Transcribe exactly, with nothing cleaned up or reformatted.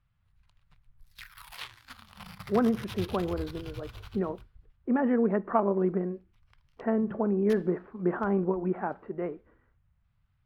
One interesting point would have been is like, you know, imagine we had probably been ten, twenty years bef- behind what we have today.